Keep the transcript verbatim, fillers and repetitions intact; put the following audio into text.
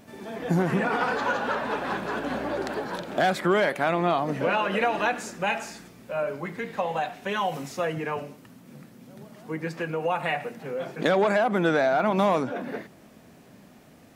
Ask Rick. I don't know. Well, you know, that's that's uh, we could call that film and say, you know, we just didn't know what happened to it. Yeah, what happened to that? I don't know.